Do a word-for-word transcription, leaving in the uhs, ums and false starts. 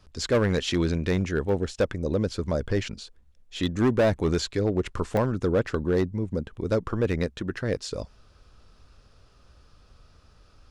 Discovering that she was in danger of overstepping the limits of my patience, she drew back with a skill which performed the retrograde movement without permitting it to betray itself.